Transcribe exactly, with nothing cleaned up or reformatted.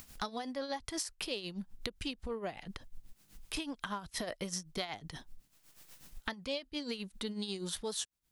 And when the letters came, the people read, "King Arthur is dead." And they believed the news was